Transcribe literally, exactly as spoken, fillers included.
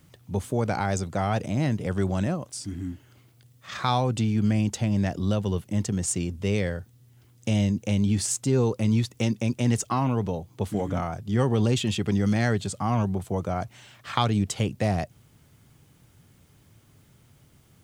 before the eyes of God and everyone else. Mm-hmm. How do you maintain that level of intimacy there? And and you still and you and, and, and it's honorable before mm-hmm. God. Your relationship and your marriage is honorable before God. How do you take that